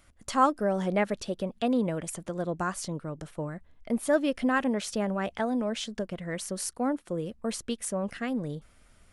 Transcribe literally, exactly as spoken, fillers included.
The tall girl had never taken any notice of the little Boston girl before, and Sylvia could not understand why Eleanor should look at her so scornfully or speak so unkindly.